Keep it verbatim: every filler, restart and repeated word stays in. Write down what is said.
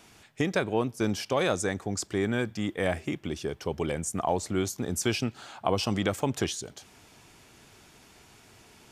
Hintergrund sind Steuersenkungspläne, die erhebliche Turbulenzen auslösten, inzwischen aber schon wieder vom Tisch sind.